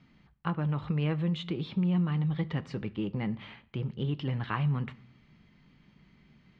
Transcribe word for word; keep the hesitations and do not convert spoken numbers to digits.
Aber noch mehr wünschte ich mir, meinem Ritter zu begegnen, dem edlen Raimund